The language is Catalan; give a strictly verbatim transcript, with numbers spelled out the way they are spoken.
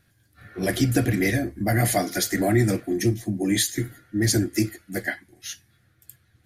L'equip de primera va agafar el testimoni del conjunt futbolístic més antic de campus.